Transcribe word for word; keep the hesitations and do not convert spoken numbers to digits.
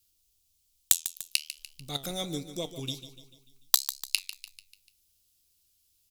Bakanga mengkuwa kuli.